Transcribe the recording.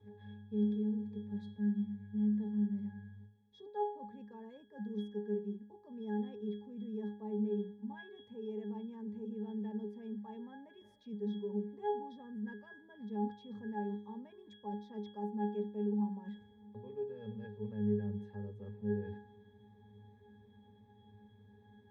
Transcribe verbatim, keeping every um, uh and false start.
Եկեով դի պաշտպանի, մեր տղաները։ Շուտով փոքրիկ Արայեկը դուրս կգրվի ու կմիանա իր քույր ու եղբայրներին։ Մայրը թե Երևանյան, թե հիվանդանոցային պայմաններից չի դժգոհում, դե բուժանձնակազմն էլ ջանք չի խնայում, ամեն ինչ պատշաճ կազմակերպելու համար։ Բոլորը նեղ ունեն իրանց հարազատները։